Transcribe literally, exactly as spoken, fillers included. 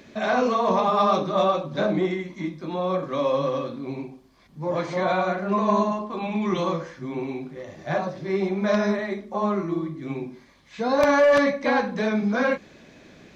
Elohádat, de mi itt maradunk, vasárnap mulassunk, hetvén meg aludjunk, se kedden meg